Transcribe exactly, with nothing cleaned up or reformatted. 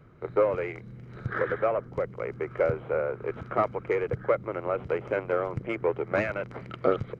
facility will develop quickly because uh, it's complicated equipment unless they send their own people to man it. Uh,